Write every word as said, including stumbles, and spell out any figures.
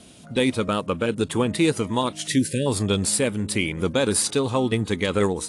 Date about the bed: the twentieth of March two thousand seventeen. The bed is still holding together, or